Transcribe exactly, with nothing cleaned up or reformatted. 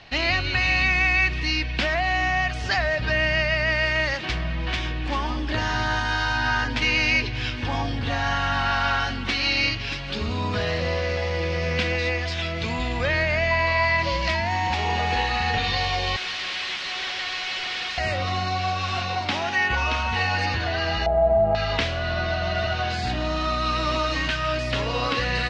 E metti persever, quão grande, quão grande tu és, tu és poderoso.